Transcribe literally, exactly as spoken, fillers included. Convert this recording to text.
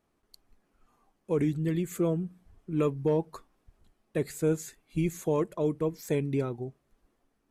Originally from Lubbock, Texas, he fought out of San Diego.